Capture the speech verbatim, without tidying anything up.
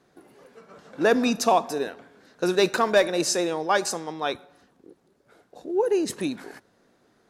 Let me talk to them. Because if they come back and they say they don't like something, I'm like, who are these people?